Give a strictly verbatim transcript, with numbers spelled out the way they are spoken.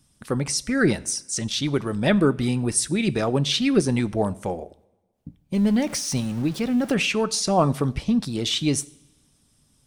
from experience, since she would remember being with Sweetie Belle when she was a newborn foal. In the next scene, we get another short song from Pinkie as she is